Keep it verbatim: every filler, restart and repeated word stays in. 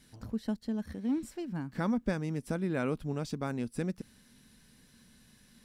תחושות של אחרים סביבה. כמה פעמים יצא לי להעלות תמונה שבה אני יוצא מת...